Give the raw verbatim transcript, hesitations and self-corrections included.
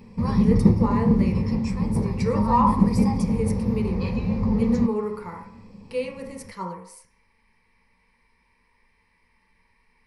Right. A little while later, they drove off with him to his committee room in the motor car, gay with his colors.